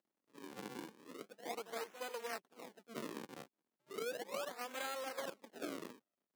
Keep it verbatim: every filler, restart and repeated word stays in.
और बैठल व्यक्ति और हमरा लगल